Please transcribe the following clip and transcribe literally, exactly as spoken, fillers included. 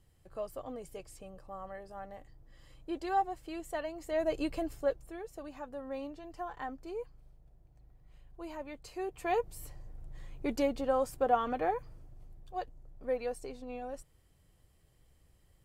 Cool, so only sixteen kilometers on it. You do have a few settings there that you can flip through. So we have the range until empty. We have your two trips, your digital speedometer, what radio station you're listening.